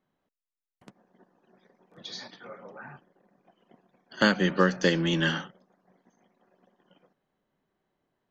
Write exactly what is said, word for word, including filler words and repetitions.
We just have to go to the lab. Happy birthday, Mina.